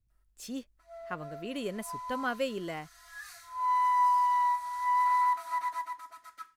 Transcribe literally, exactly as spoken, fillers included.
சீ, அவங்க வீடு என்ன சுத்தமாவே இல்ல.